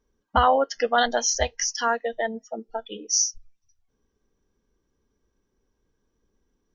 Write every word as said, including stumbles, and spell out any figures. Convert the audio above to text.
Maud gewann das Sechstagerennen von Paris.